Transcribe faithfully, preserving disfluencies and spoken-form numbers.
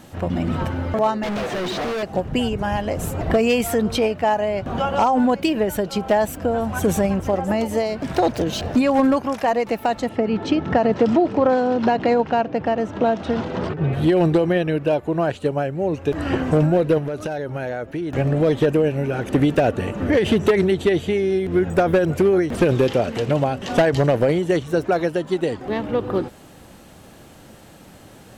pomenit. Oamenii să știe, copiii mai ales, că ei sunt cei care au motive să citească, să se informeze. Totuși, e un lucru care te face fericit, care te bucură dacă e o carte care îți place. E un domeniu de a cunoaște mai multe, un mod de învățare mai rapid, în orice domeniu de activitate. E și tehnice și de aventuri, sunt de toate, numai să ai bunăvoință și să-ți placă să citești. Mi-a plăcut.